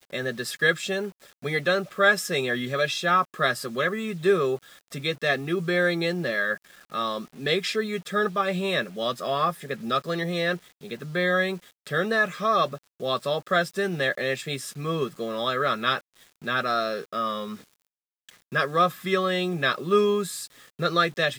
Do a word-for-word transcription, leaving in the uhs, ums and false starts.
in the description. When you're done pressing, or you have a shop press it, whatever you do to get that new bearing in there, um, make sure you turn it by hand. While it's off, you get the knuckle in your hand, you get the bearing, turn that hub while it's all pressed in there, and it should be smooth going all the way around. Not, not a, um, not rough feeling, not loose, nothing like that. It should